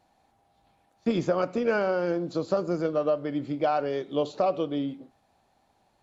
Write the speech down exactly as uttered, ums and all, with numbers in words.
Sì, stamattina in sostanza si è andato a verificare lo stato dei,